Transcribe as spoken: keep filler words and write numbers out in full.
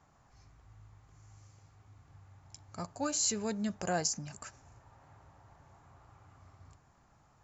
какой сегодня праздник